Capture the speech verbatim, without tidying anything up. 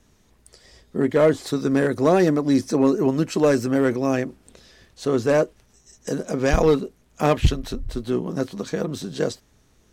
In regards to the Meraglayim, at least, it will, it will neutralize the Meraglayim. So is that a, a valid option to, to do? And that's what the Chayyim suggests.